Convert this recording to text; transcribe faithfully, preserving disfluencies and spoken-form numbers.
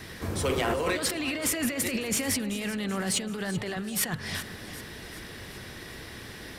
soñadores. Los feligreses de esta iglesia se unieron en oración durante la misa.